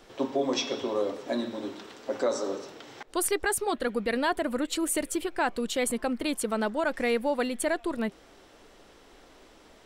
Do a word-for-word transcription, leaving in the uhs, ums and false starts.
ту помощь, которую они будут оказывать. После просмотра губернатор вручил сертификаты участникам третьего набора краевого литературного